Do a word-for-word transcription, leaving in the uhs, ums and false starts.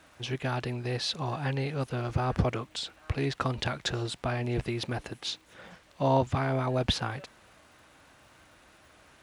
regarding this or any other of our products, please contact us by any of these methods or via our website.